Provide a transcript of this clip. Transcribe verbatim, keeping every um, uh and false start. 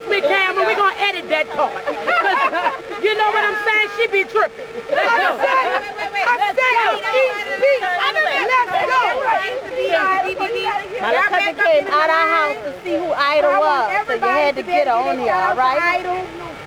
Me camera, we're gonna edit that part. You know what I'm saying? She be tripping. Let's go. I said let's go. My little cousin came out of our house to see who Idol was, so you had to get her on here, all right?